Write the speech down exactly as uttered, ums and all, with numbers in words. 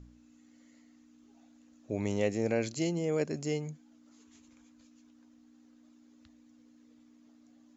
у меня день рождения в этот день